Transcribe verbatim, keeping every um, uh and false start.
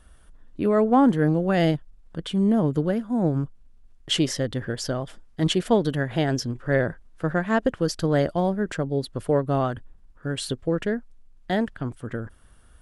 "You are wandering away, but you know the way home," she said to herself, and she folded her hands in prayer, for her habit was to lay all her troubles before God, her supporter and comforter.